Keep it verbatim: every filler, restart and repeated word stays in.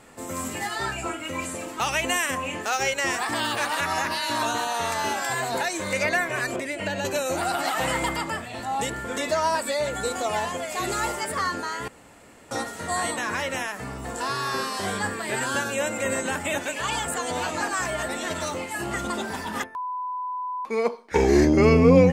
Okay na! Okay na! uh, ay, teka lang, ang dilim talaga. dito, dito ka kasi, dito ka. Sana ako kasama. Ay na, ay na. Ay! Ganun lang yun, ganun lang yun. Ay, ang sakit na malayan.